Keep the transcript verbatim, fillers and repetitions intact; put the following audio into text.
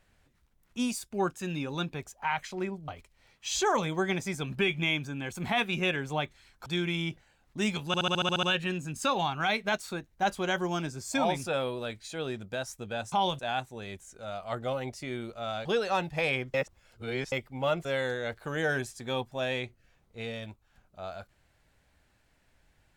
esports in the Olympics actually like? Surely we're going to see some big names in there, some heavy hitters like Call of Duty, League of Legends, and so on, right? That's what that's what everyone is assuming. Also, like, surely the best the best Call of athletes uh, are going to uh, completely unpaid take months of their careers to go play in uh,